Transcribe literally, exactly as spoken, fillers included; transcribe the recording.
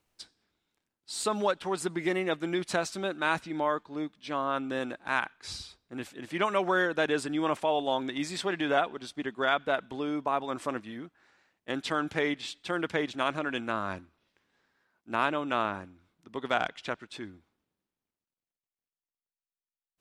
somewhat towards the beginning of the New Testament, Matthew, Mark, Luke, John, then Acts. And if, if you don't know where that is and you want to follow along, the easiest way to do that would just be to grab that blue Bible in front of you and turn page turn to page nine oh nine. nine oh nine, the book of Acts, chapter two.